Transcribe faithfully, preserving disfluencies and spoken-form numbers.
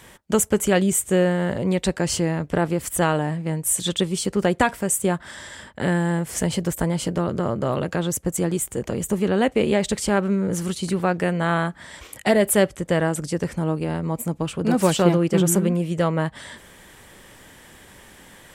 do specjalisty nie czeka się prawie wcale, więc rzeczywiście tutaj ta kwestia w sensie dostania się do, do, do lekarzy specjalisty to jest o wiele lepiej. Ja jeszcze chciałabym zwrócić uwagę na e-recepty teraz, gdzie technologie mocno poszły do no przodu właśnie. I też osoby niewidome